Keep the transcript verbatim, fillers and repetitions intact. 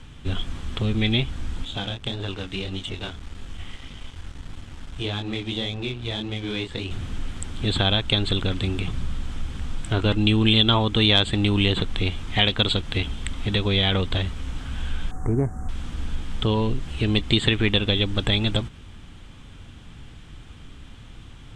तो मैंने सारा कैंसिल कर दिया नीचे का। यान में भी जाएंगे, यान में भी वैसा ही ये सारा कैंसिल कर देंगे। अगर न्यू लेना हो तो यहाँ से न्यू ले सकते हैं, ऐड कर सकते हैं। ये देखो ये ऐड होता है, ठीक है। तो ये मैं तीसरे फीडर का जब बताएंगे तब